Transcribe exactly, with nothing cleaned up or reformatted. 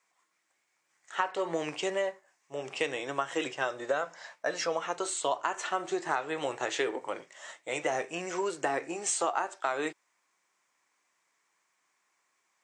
حتی ممکنه ممکنه اینو من خیلی کم دیدم، ولی شما حتی ساعت هم توی تقویم منتشر بکنید. یعنی در این روز در این ساعت قراره